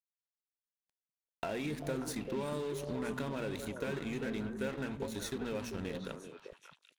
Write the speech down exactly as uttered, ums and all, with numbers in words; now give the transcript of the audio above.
Ahí están situados una cámara digital y una linterna en posición de bayoneta.